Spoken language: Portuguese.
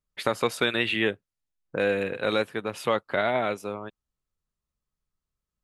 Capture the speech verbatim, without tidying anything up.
gastar só sua energia é, elétrica da sua casa.